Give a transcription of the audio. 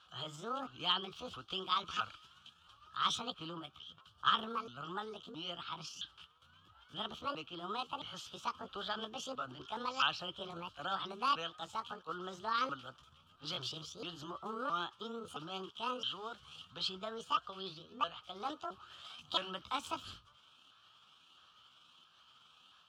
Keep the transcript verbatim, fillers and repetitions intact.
هزوه يعمل فيه ستين قلب حر عشرة كيلومتر أرمل رمل لك بير حرسي ضرب ثمانية كيلومتر يحس في سقف توجع بس بنكمل عشرة كيلومتر روح لدار يلقى سقف كل مزدوعا بالضبط جاب شمسي يلزم أمه إن زمان كان جور باش يداوي ساقه ويجي. امبارح كلمته كان متأسف